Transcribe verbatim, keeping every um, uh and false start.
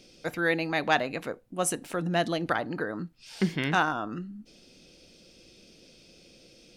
with ruining my wedding if it wasn't for the meddling bride and groom. Mm-hmm. Um,